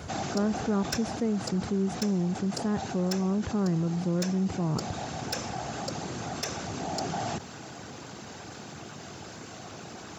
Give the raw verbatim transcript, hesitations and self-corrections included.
Garth dropped his face into his hands and sat for a long time absorbed in thought.